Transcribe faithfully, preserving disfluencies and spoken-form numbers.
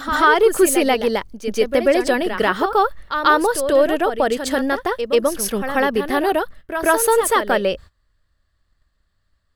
ଭାରି ଖୁସି ଲାଗିଲା ଯେତେବେଳେ ଜଣେ ଗ୍ରାହକ ଆମ ଷ୍ଟୋରର ପରିଚ୍ଛନ୍ନତା ଏବଂ ଶୃଙ୍ଖଳା ବିଧାନର ପ୍ରଶଂସା କଲେ।